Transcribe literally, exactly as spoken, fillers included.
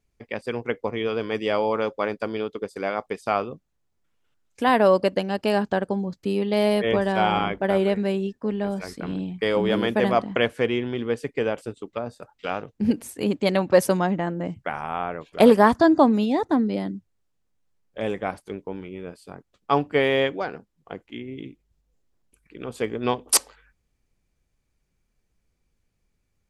que hacer un recorrido de media hora o cuarenta minutos que se le haga pesado. Claro, o que tenga que gastar combustible para, para ir en Exactamente, vehículos, exactamente. sí, Que es muy obviamente va a diferente. preferir mil veces quedarse en su casa, claro, Sí, tiene un peso más grande. claro, El claro. gasto en comida también. El gasto en comida, exacto. Aunque, bueno, aquí, aquí no sé, no,